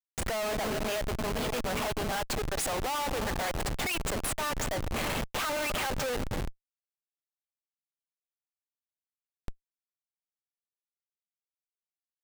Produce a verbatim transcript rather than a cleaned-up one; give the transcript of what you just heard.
ago that we may have been believing or holding on to for so long in regards to treats and snacks and calorie counting.